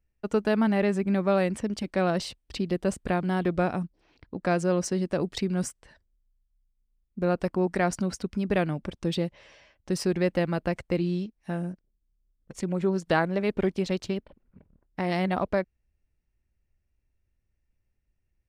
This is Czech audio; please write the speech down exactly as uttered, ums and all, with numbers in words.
Toto téma nerezignovala, jen jsem čekala, až přijde ta správná doba a ukázalo se, že ta upřímnost byla takovou krásnou vstupní branou, protože to jsou dvě témata, které uh, si můžou zdánlivě protiřečit a já je naopak